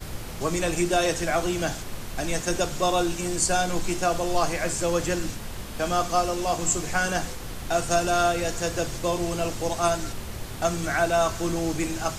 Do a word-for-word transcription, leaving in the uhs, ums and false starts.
ومن الهداية العظيمة أن يتدبر الإنسان كتاب الله عز وجل، كما قال الله سبحانه: أفلا يتدبرون القرآن أم على قلوب أقفالها